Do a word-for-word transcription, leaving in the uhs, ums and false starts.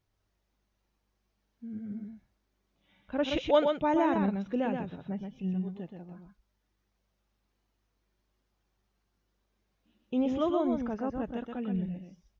Короче, он полярных взглядов относительно вот этого. И ни слова он не сказал про Теркаленд.